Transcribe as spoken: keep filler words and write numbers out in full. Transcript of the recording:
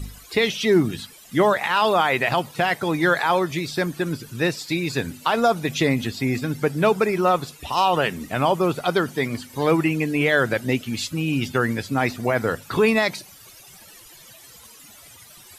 Tissues, your ally to help tackle your allergy symptoms this season. I love the change of seasons, but nobody loves pollen and all those other things floating in the air that make you sneeze during this nice weather. Kleenex